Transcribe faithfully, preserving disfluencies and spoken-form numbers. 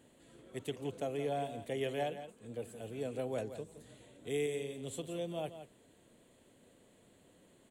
Este club está arriba en Calle Real, en Gar- arriba en Rehue Alto. Eh, nosotros hemos